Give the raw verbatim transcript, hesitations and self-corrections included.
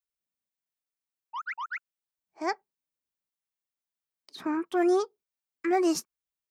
え？ほんとに？無理し